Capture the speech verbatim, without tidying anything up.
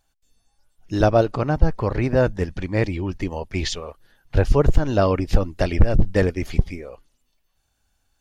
La balconada corrida del primer y último piso refuerzan la horizontalidad del edificio.